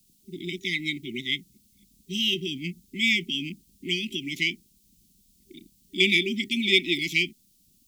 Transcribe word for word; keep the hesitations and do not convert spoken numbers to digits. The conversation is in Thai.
แล้วแกเงินผมนะครับพ่อผมแม่ผมน้องผมนะครับแล้วไหนลูกที่ต้องเรียนอีกนะครับ